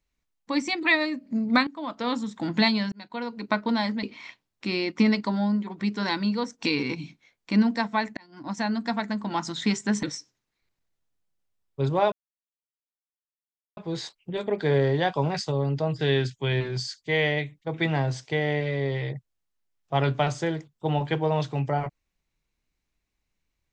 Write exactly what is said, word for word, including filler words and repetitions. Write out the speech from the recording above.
Pues siempre van como a todos sus cumpleaños. Me acuerdo que Paco una vez me que tiene como un grupito de amigos que, que nunca faltan, o sea, nunca faltan como a sus fiestas. Pues va, pues yo creo que ya con eso, entonces, pues, ¿qué, qué opinas? ¿Qué para el pastel, como qué podemos comprar?